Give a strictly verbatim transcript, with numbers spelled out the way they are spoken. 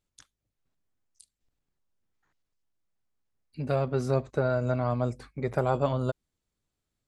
ده بالظبط اللي انا عملته، جيت العبها اونلاين.